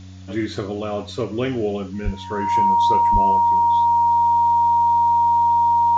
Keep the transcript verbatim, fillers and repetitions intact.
Technologies have allowed sublingual administration of such molecules.